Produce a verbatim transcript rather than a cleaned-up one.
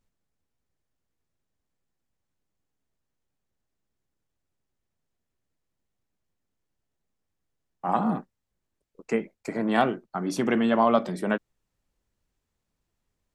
Ah, qué, qué genial. A mí siempre me ha llamado la atención el